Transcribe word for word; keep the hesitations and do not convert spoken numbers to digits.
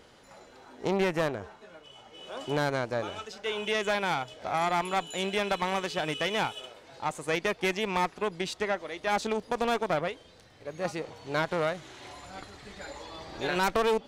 India যায় না, না না যায় না, বাংলাদেশিটা ইন্ডিয়ায় যায় না, আর আমরা ইন্ডিয়ানটা বাংলাদেশে আনি, তাই না? আচ্ছা আচ্ছা, এটা কেজি মাত্র বিশ টাকা করে। এটা আসলে উৎপাদন হয় কোথায় ভাই? এটা দেশে নাটোর হয়, নাটোরে